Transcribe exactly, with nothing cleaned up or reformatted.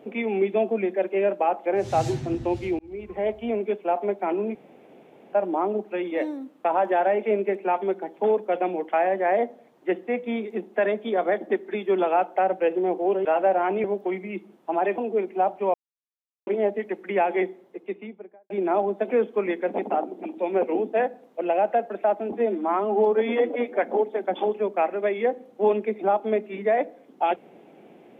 की उम्मीदों को लेकर के अगर बात करें, साधु संतों की उम्मीद है कि उनके खिलाफ में कानूनी सर मांग उठ रही है। कहा जा रहा है कि इनके खिलाफ में कठोर कदम उठाया जाए, जिससे कि इस तरह की अवैध टिप्पणी जो लगातार ब्रज में हो रही, राधा रानी हो कोई भी हमारे उनके खिलाफ जो ऐसी टिप्पणी आगे किसी प्रकार की ना हो सके, उसको लेकर के साधु संतों में रोष है और लगातार प्रशासन से मांग हो रही है कि कठोर से कठोर जो कार्रवाई है वो उनके खिलाफ में की जाए। आज